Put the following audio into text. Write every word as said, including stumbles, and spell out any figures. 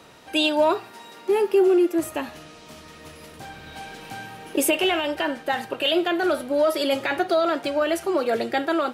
Digo, vean qué bonito está. Y sé que le va a encantar, porque le encantan los búhos y le encanta todo lo antiguo. Él es como yo, le encantan lo,